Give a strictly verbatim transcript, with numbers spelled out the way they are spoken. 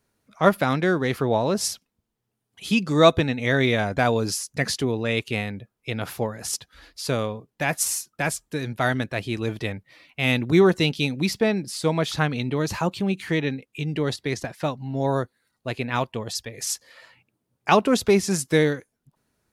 our founder, Rafer Wallace, he grew up in an area that was next to a lake and in a forest. So that's that's the environment that he lived in. And we were thinking, we spend so much time indoors. How can we create an indoor space that felt more like an outdoor space? Outdoor spaces, they're